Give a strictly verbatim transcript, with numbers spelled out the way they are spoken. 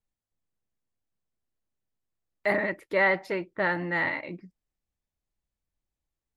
Evet, gerçekten de